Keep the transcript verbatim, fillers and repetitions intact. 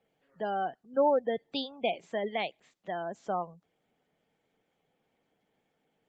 The no, the thing that selects the song.